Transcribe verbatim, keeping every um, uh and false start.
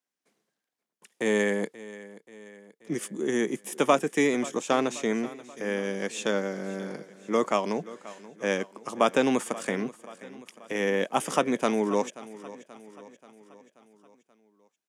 הצטוותתי עם שלושה אנשים שלא הכרנו, ארבעתנו מפתחים, אף אחד מאיתנו לא